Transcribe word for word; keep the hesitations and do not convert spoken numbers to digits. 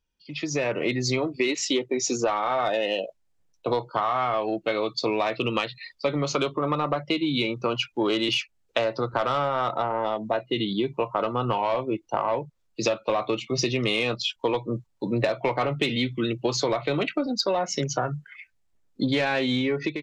O que fizeram? Eles iam ver se ia precisar é, trocar ou pegar outro celular e tudo mais. Só que o meu só deu problema na bateria. Então, tipo, eles é, trocaram a, a bateria, colocaram uma nova e tal. Fizeram lá todos os procedimentos, colo- colocaram película, limpou o celular, fez um monte de coisa no celular assim, sabe? E aí eu fiquei